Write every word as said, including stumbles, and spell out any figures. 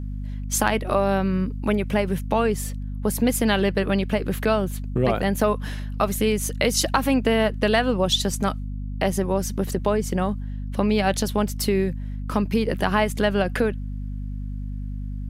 side um, when you play with boys was missing a little bit when you played with girls right. back then. So obviously, it's, it's I think the the level was just not as it was with the boys. You know, for me, I just wanted to compete at the highest level I could.